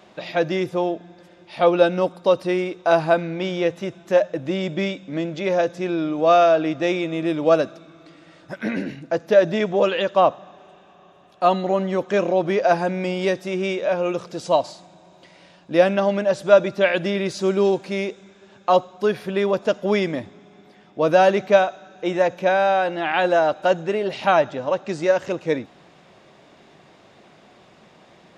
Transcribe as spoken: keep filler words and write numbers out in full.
الحديث حول نقطة أهمية التأديب من جهة الوالدين للولد. التأديب والعقاب أمر يقر بأهميته أهل الاختصاص، لأنه من أسباب تعديل سلوك الطفل وتقويمه، وذلك إذا كان على قدر الحاجة. ركز يا أخي الكريم.